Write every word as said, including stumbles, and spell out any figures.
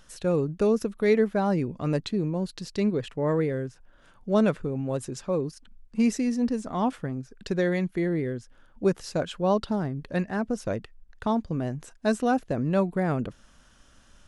bestowed those of greater value on the two most distinguished warriors, one of whom was his host, he seasoned his offerings to their inferiors with such well-timed and apposite compliments as left them no ground of